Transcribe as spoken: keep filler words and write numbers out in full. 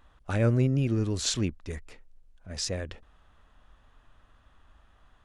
"I only need a little sleep, Dick," I said.